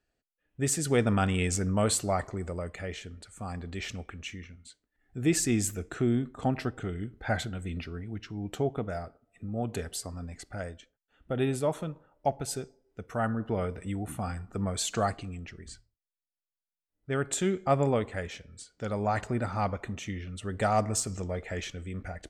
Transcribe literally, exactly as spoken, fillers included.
This is where the money is and most likely the location to find additional contusions. This is the coup contra coup pattern of injury, which we will talk about in more depth on the next page, but it is often opposite the primary blow that you will find the most striking injuries. There are two other locations that are likely to harbour contusions regardless of the location of impact,